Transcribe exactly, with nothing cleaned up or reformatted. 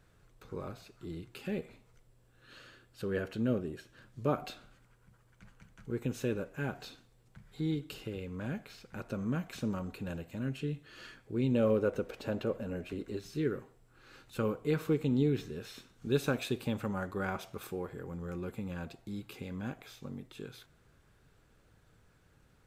plus E K. So we have to know these. But we can say that at E K max, at the maximum kinetic energy, we know that the potential energy is zero. So if we can use this, this actually came from our graphs before here when we were looking at E K max. Let me just...